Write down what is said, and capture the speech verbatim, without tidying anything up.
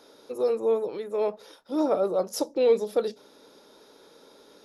So so so irgendwie so, also am Zucken und so völlig